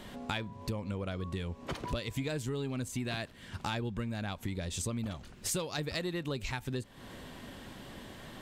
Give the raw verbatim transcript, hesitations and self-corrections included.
I don't know what I would do. But if you guys really want to see that, I will bring that out for you guys. Just let me know. So I've edited like half of this